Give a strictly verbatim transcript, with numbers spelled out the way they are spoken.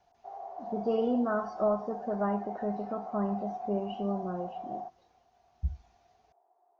The daily Mass also provides a critical point of spiritual nourishment.